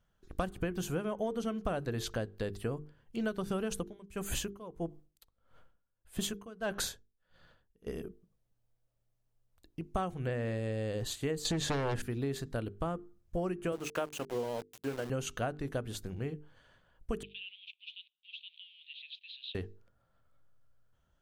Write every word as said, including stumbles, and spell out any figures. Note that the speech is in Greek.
Υπάρχει περίπτωση βέβαια όντως να μην παρατηρήσεις κάτι τέτοιο ή να το θεωρείς, το πούμε, πιο φυσικό. Που... Φυσικό, εντάξει. Ε, υπάρχουν ε, σχέσεις, ε, φιλίες κτλ. Μπορεί και όντως κάποιος από δύο να νιώσει κάτι κάποια στιγμή. Που και...